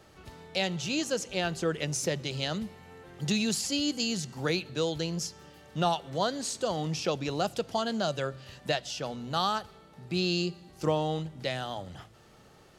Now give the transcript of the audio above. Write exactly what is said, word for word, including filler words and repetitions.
And Jesus answered and said to him, do you see these great buildings? Not one stone shall be left upon another that shall not be thrown down.